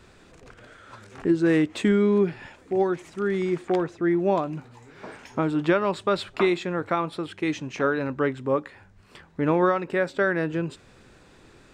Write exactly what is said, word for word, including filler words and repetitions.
is a two four three four three one. There's a general specification or common specification chart in a Briggs book. We know we're on the cast iron engines.